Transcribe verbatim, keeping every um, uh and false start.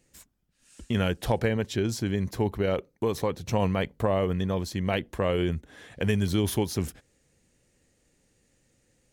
you know, top amateurs who then talk about what it's like to try and make pro, and then obviously make pro, and, and then there's all sorts of